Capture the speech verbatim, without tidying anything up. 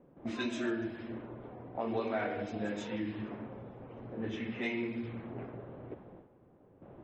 Centered on what matters, and that you, and that you came